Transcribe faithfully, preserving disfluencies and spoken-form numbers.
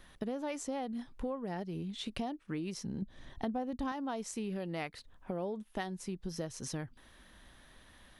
But as I said, poor Ratty, she can't reason, and by the time I see her next, her old fancy possesses her.